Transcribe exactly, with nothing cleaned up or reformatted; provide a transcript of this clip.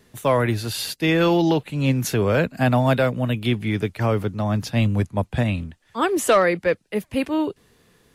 Authorities are still looking into it, and I don't want to give you the COVID nineteen with my peen. I'm sorry, but if people